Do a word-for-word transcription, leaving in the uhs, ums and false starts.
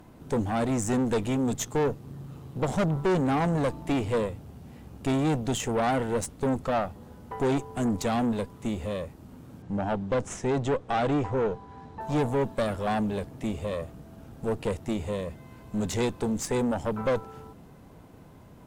तुम्हारी जिंदगी मुझको बहुत बेनाम लगती है कि ये दुश्वार रस्तों का कोई अंजाम लगती है। मोहब्बत से जो आरी हो ये वो पैगाम लगती है। वो कहती है मुझे तुमसे मोहब्बत